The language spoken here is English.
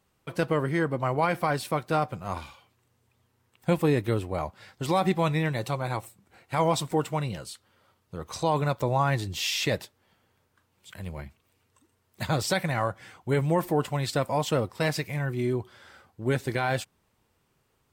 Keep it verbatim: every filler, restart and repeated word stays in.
fucked up over here, but my Wi-Fi's fucked up, and oh, hopefully it goes well. There's a lot of people on the internet talking about how how awesome four twenty is. They're clogging up the lines and shit. Anyway, now the second hour, we have more four twenty stuff. Also have a classic interview with the guys